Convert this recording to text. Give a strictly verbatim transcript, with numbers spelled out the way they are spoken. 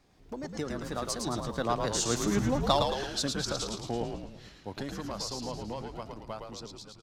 Prometeu, né? No final de semana, atropelar uma pessoa e fugir do local, sem prestação de socorro. Qualquer informação, nove nove quatro quatro zero zero.